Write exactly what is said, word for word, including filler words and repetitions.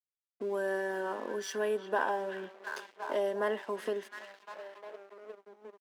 وشوية بقى ملح وفلفل